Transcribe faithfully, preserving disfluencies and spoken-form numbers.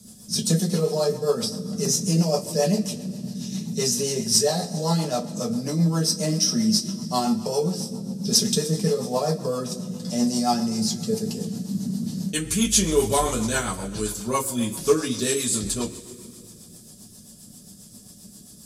Certificate of live birth is inauthentic, is the exact lineup of numerous entries on both the certificate of live birth and the on-need certificate. Impeaching Obama now with roughly thirty days until